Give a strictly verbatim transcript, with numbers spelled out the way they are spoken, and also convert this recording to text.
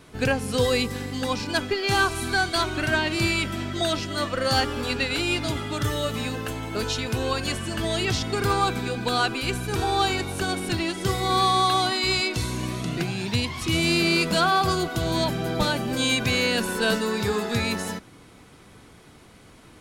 Грозой можно клясться на крови, можно врать, не двинув бровью. То, чего не смоешь кровью, бабьей смоется слезой. Ты лети, голубок, под небесную высь,